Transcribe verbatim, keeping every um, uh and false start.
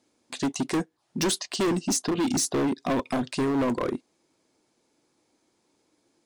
kritike, ĝuste kiel historiistoj aŭ arkeologoj.